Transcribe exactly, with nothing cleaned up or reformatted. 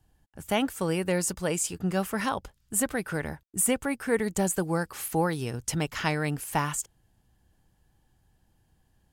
Thankfully, there's a place you can go for help. ZipRecruiter. ZipRecruiter does the work for you to make hiring fast.